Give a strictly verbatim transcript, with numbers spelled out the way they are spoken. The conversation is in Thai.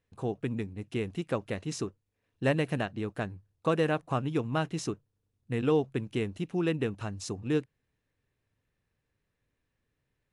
โคเป็นหนึ่งในเกมที่เก่าแก่ที่สุดและในขณะเดียวกันก็ได้รับความนิยมมากที่สุดในโลกเป็นเกมที่ผู้เล่นเดิมพันสูงเลือก